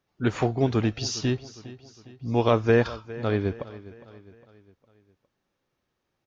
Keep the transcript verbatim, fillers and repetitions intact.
Le fourgon de l'épicier Mauravert n'arrivait pas.